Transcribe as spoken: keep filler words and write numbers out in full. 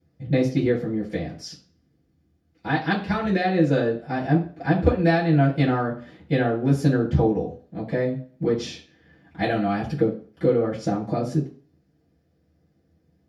Nice to hear from your fans. I, I'm counting that as a. I, I'm I'm putting that in a, in our in our listener total. Okay, which I don't know. I have to go go to our SoundCloud.